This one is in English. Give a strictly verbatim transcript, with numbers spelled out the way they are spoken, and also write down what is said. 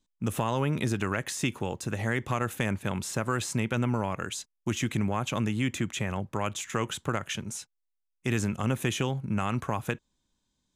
The following is a direct sequel to the Harry Potter fan film Severus Snape and the Marauders, which you can watch on the YouTube channel Broad Strokes Productions. It is an unofficial, non-profit,